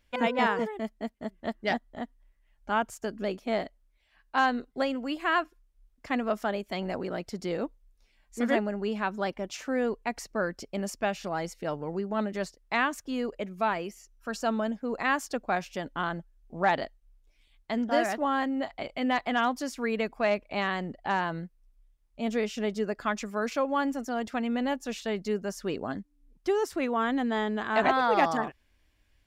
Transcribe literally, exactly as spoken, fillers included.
yeah, yeah. yeah. That's the big hit. Um, Lane, we have kind of a funny thing that we like to do. Sometimes mm-hmm. when we have like a true expert in a specialized field where we want to just ask you advice for someone who asked a question on Reddit. And this right. one, and and I'll just read it quick. And um, Andrea, should I do the controversial one since it's only twenty minutes, or should I do the sweet one? Do the sweet one, and then uh, okay. I think we got time.